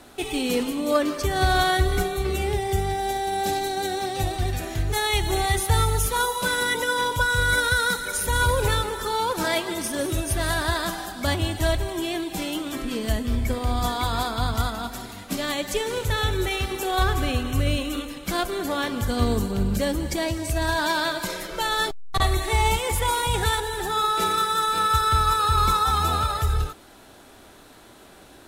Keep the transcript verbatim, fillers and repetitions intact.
tìm nguồn chân nơi vừa sông sông Manoma, sáu năm khổ hạnh dừng ra bày thất nghiêm tinh thiền tòa. Ngài chứng tam minh tỏa bình minh, khắp hoan cầu mừng đấng tranh gia. Ba ngàn thế giới hân hoan.